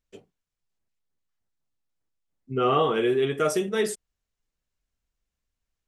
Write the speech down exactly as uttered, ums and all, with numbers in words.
Não, ele, ele tá sempre na